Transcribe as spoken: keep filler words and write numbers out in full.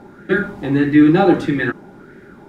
and then do another two minute